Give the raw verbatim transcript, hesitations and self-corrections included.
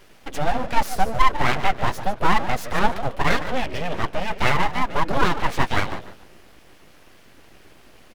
જોયું કે સુંદર નાટક વસ્તુ પર ડિસ્કાઉન્ટ ઉપરાંતની ડીલ હતી ત્યારે તો વધુ આકર્ષક લાગી.